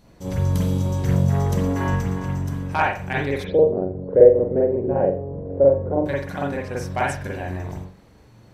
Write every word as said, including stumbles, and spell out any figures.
Hi, I'm Lev Strothmann, creator of Make Me Glide, first compact contactless bicycle dynamo.